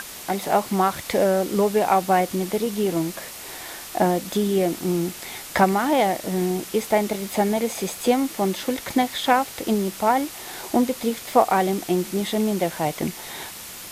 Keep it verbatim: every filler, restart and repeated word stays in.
als auch macht äh, Lobbyarbeit mit der Regierung. Äh, die äh, Kamaya äh, ist ein traditionelles System von Schuldknechtschaft in Nepal und betrifft vor allem ethnische Minderheiten.